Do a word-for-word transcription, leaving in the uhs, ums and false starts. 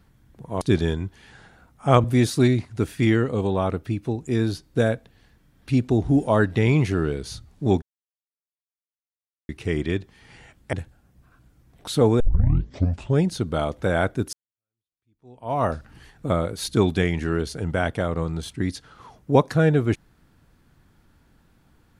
interested in. Obviously, the fear of a lot of people is that people who are dangerous will get educated, and so complaints about that, that people are uh, still dangerous and back out on the streets. What kind of a